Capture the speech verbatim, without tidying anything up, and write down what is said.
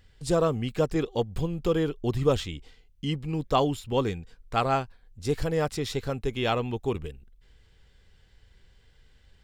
যারা মীকাতের অভ্যন্তরের অধিবাসী ইবনু তাঊস বলেন, তারা যেখানে আছে সেখান থেকেই আরম্ভ করবেন।